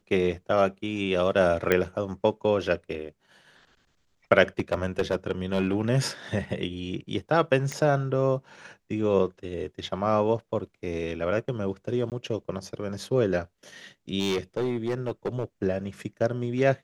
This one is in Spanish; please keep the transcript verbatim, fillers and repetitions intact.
que estaba aquí ahora relajado un poco, ya que prácticamente ya terminó el lunes y, y estaba pensando, digo, te, te llamaba a vos porque la verdad que me gustaría mucho conocer Venezuela y estoy viendo cómo planificar mi viaje